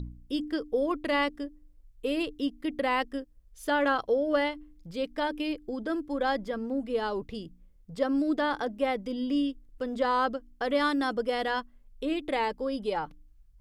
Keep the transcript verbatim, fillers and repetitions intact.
इक ओह् ट्रैक एह् इक ट्रैक साढ़ा ओह् ऐ जेह्का के उधमपुरा जम्मू गेआ उठी जम्मू दा अग्गै दिल्ली पंजाब हरियाणा बगैरा एह् ट्रैक होई गेआ।